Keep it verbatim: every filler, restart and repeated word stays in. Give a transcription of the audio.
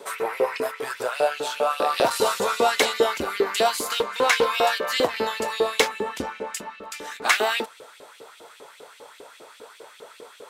Я с тобой в один огонь, я с тобой в один огонь.